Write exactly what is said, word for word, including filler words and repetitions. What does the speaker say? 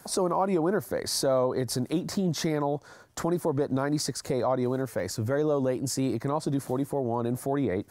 So an audio interface. So it's an eighteen channel, twenty-four bit, ninety-six K audio interface. So very low latency. It can also do forty-four one and forty-eight.